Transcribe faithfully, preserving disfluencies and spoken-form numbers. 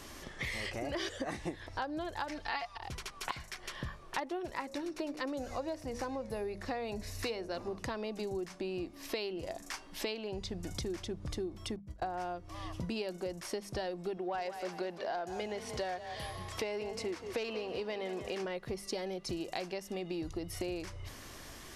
Okay. No, I'm not. I'm. I. I I don't, I don't think, I mean, obviously some of the recurring fears that would come maybe would be failure, failing to, to, to, to, to uh, be a good sister, a good wife, a good uh, minister, failing to, failing even in, in my Christianity. I guess maybe you could say